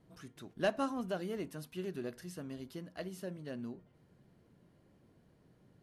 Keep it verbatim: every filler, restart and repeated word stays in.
plus tôt. L'apparence d'Ariel est inspirée de l'actrice américaine Alyssa Milano,